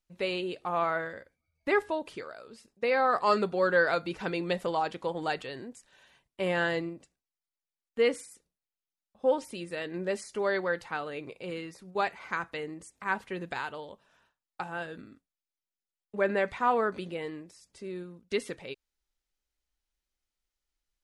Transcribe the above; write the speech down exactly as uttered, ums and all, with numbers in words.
they are, they're folk heroes. They are on the border of becoming mythological legends. And this whole season, this story we're telling is what happens after the battle, um, when their power begins to dissipate.